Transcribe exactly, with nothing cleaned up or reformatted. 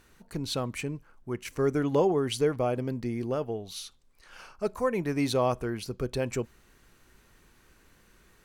consumption, which further lowers their vitamin D levels. According to these authors, the potential